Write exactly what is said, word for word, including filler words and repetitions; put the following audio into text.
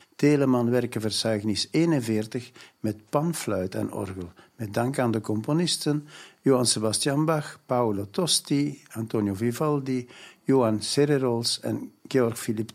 Telemann Werkenverzeichnis eenenveertig met panfluit en orgel, met dank aan de componisten Johann Sebastian Bach, Paolo Tosti, Antonio Vivaldi, Johann Serrerols en Georg Philipp